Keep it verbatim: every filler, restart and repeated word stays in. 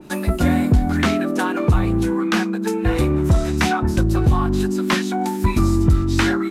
In the game, creative dynamite, you remember the name. From the concept to launch, it's official feast.